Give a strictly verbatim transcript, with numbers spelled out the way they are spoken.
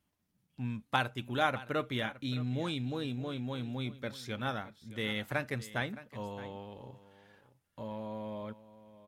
particular, propia y muy, muy, muy, muy, muy versionada de Frankenstein o, o